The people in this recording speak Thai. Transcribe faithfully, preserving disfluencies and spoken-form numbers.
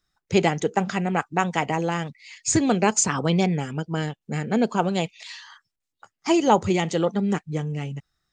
เพดานจุดตั้งค่าน้ำหนักร่างกายด้านล่างซึ่งมันรักษาไว้แน่นหนามากๆนะนั่นหมายความว่าไงให้เราพยายามจะลดน้ำหนักยังไงนะ